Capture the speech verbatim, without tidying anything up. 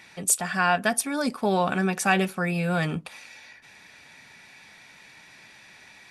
to have. That's really cool, and I'm excited for you. And